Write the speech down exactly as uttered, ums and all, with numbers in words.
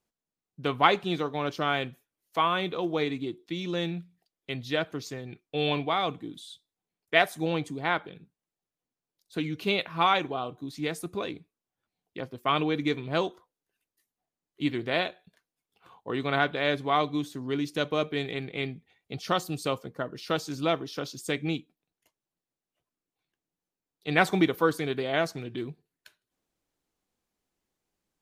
the Vikings are going to try and find a way to get Thielen and Jefferson on Wild Goose. That's going to happen. So you can't hide Wild Goose. He has to play. You have to find a way to give him help. Either that, or you're going to have to ask Wild Goose to really step up and, and, and, and trust himself in coverage, trust his leverage, trust his technique. And that's going to be the first thing that they ask him to do.